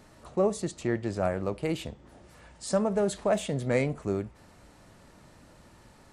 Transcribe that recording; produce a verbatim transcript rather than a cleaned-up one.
closest to your desired location. Some of those questions may include,